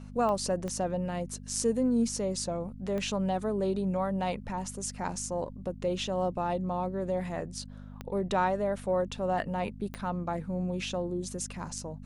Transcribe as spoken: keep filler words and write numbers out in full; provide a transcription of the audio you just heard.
Well, said the seven knights, sithen ye say so, there shall never lady nor knight pass this castle, but they shall abide maugre their heads, or die therefore till that knight be come by whom we shall lose this castle.